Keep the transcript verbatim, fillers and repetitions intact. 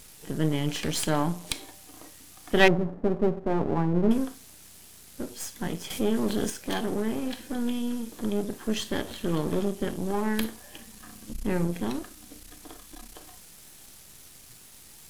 of an inch or so. But I just simply start winding. Oops, my tail just got away from me. I need to push that through a little bit more. There we go.